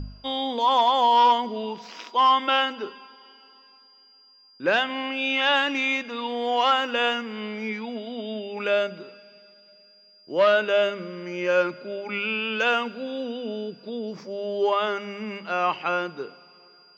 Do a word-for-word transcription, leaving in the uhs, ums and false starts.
الله الصمد لم يلد ولم يولد ولم يكن له كفوا أحد